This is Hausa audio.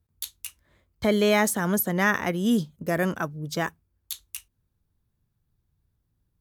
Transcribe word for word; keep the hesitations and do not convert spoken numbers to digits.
Talle ya samu sana'ar yi garin Abuja.